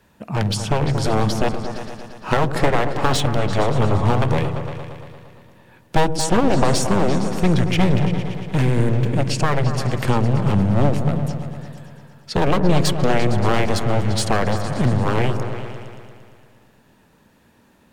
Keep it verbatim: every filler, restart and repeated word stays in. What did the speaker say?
I'm so exhausted. How could I possibly go on a holiday? But slowly by slowly, things are changing, and it's starting to become a movement. So let me explain why this movement started and why